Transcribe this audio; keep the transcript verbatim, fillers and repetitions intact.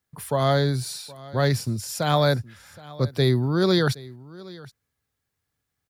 fries, rice, and salad, but they really are